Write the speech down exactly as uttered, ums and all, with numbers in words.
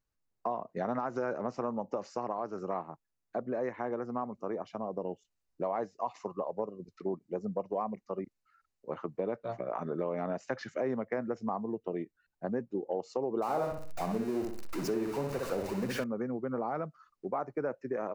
اه يعني انا عايز مثلا منطقه في الصحراء عايز ازرعها، قبل اي حاجه لازم اعمل طريق عشان اقدر اوصل. لو عايز احفر لابار بترول لازم برضو اعمل طريق، واخد بالك؟ صح. فلو يعني استكشف اي مكان لازم اعمل له طريق امده اوصله بالعالم، اعمل له زي كونتاكت او كونكشن ما بينه وبين العالم، وبعد كده ابتدي